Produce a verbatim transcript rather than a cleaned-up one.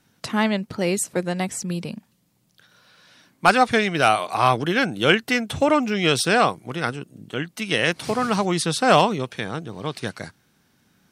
time and place for the next meeting. 마지막 표현입니다. 아, 우리는 열띤 토론 중이었어요. 우리 아주 열띠게 토론을 하고 있었어요. 이 표현 영어로 어떻게 할까요?